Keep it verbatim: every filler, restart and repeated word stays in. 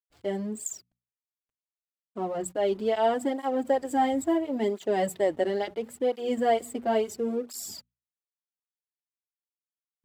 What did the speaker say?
Tens. How was the idea ours and how was the designs? Are we meant to as leather and latex ladies, icy suits?